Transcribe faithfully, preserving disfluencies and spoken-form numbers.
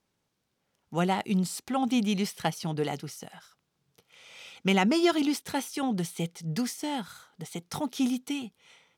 Voilà une splendide illustration de la douceur. Mais la meilleure illustration de cette douceur, de cette tranquillité,